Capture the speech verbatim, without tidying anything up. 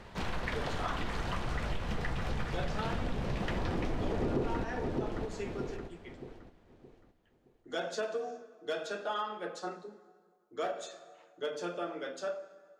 गच्छतु, गच्छतां, गच्छन्तु, गच्छ, गच्छतं, गच्छत,